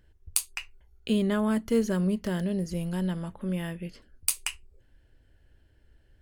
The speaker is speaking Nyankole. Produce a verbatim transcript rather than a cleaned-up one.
ina watezamu itaano nizingana makumi abiri.